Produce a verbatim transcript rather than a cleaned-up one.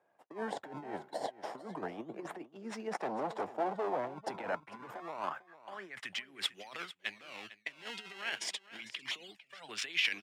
There's good news. TruGreen is the easiest and most affordable way to get a beautiful lawn. All you have to do is water and mow, and they'll do the rest. Weed control, fertilization,